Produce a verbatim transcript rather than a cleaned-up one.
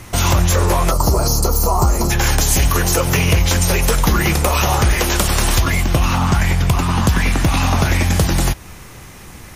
Hunter on a quest to find secrets of the ancients, leave the greed behind. Greed behind, behind, behind.